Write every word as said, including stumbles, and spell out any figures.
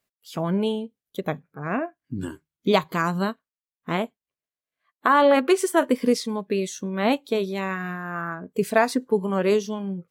χιόνι κτλ. Ναι. Λιακάδα. Ε. Αλλά επίσης θα τη χρησιμοποιήσουμε και για τη φράση που γνωρίζουν